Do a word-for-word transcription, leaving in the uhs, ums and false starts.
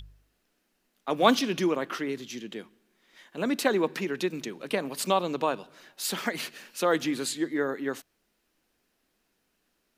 I want you to do what I created you to do. And let me tell you what Peter didn't do. Again, what's not in the Bible. Sorry, sorry, Jesus, you're, you're, you're